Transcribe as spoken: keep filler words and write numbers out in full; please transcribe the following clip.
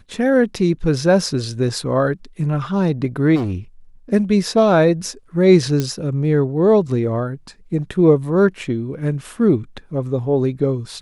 Charity possesses this art in a high degree, and besides raises a mere worldly art into a virtue and fruit of the Holy Ghost.